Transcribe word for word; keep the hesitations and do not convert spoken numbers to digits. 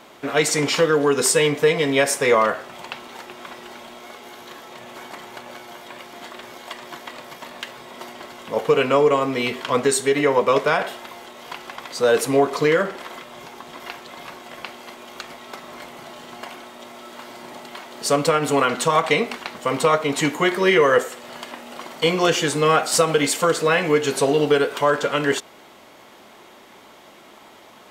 and icing sugar were the same thing, and yes, they are. I'll put a note on the on this video about that so that it's more clear. Sometimes when I'm talking, if I'm talking too quickly or if English is not somebody's first language, it's a little bit hard to understand.